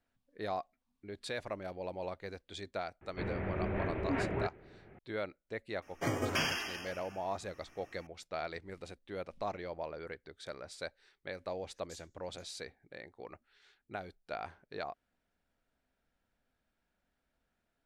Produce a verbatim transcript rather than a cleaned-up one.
Ja nyt C-Framin avulla me ollaan kehitetty sitä, että miten me voidaan parantaa sitä työn tekijäkokemusta, niin meidän omaa asiakaskokemusta, eli miltä se työtä tarjoavalle yritykselle se meiltä ostamisen prosessi niin kuin näyttää. Ja